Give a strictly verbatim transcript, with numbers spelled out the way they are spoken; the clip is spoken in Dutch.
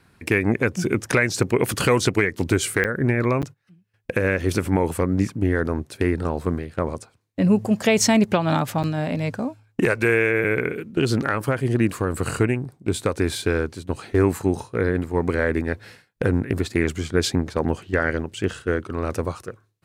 Het, het kleinste of het grootste project tot dusver in Nederland uh, heeft een vermogen van niet meer dan twee komma vijf megawatt. En hoe concreet zijn die plannen nou van uh, Eneco? Ja, de, er is een aanvraag ingediend voor een vergunning. Dus dat is, uh, het is nog heel vroeg uh, in de voorbereidingen. Een investeringsbeslissing zal nog jaren op zich uh, kunnen laten wachten.